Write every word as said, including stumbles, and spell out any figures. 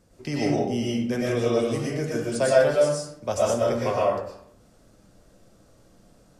y dentro de los límites de Psytrance bastante hard.